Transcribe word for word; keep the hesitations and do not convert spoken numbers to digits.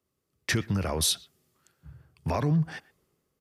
Türken raus. Warum?